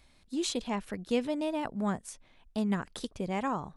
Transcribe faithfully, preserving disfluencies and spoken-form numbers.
you should have forgiven it at once and not kicked it at all.